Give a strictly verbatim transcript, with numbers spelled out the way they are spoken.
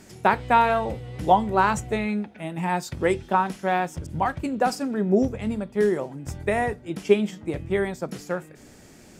Tactile, long-lasting, and has great contrast. Marking doesn't remove any material. Instead, it changes the appearance of the surface.